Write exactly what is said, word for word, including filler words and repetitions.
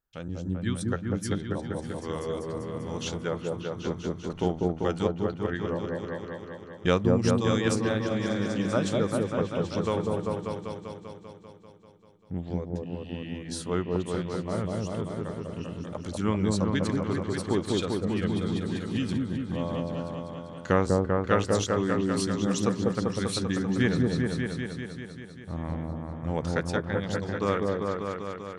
Они же не бьются, как в лошадях. Кто упадет, тот проиграл. Я думаю, что если они не начали отступать, то вот, и свою пользу знают, что определенные события, которые происходят сейчас в мире, мы видим. Кажется, что Соединенные Штаты так уже в себе уверены. Вот, хотя, конечно, удары